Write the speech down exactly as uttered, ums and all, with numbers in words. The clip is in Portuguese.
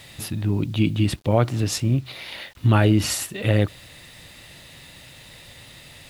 do, de, de esportes, assim, mas é,